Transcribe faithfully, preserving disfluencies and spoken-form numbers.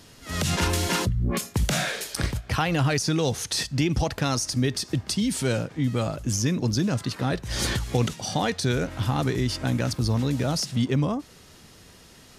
Keine heiße Luft, dem Podcast mit Tiefe über Sinn und Sinnhaftigkeit. Und heute habe ich einen ganz besonderen Gast, wie immer.